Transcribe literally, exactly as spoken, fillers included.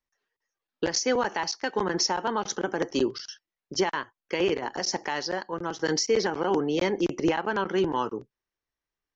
La seua tasca començava amb els preparatius, ja que era a sa casa on els dansers es reunien i triaven el rei moro.